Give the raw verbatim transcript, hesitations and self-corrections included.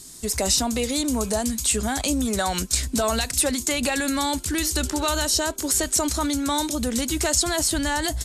jusqu'à Chambéry, Modane, Turin et Milan. Dans l'actualité également, plus de pouvoir d'achat pour sept cent trente mille membres de l'Éducation nationale.